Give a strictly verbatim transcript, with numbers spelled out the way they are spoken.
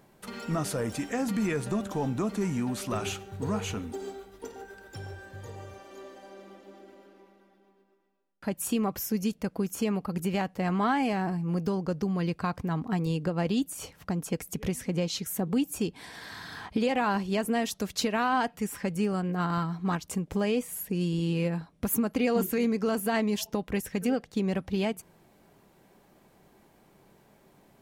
на сайте эс би эс точка ком точка эй ю слэш Russian. Хотим обсудить такую тему, как девятое мая. Мы долго думали, как нам о ней говорить в контексте происходящих событий. Лера, я знаю, что вчера ты сходила на Мартин Плейс и посмотрела своими глазами, что происходило, какие мероприятия.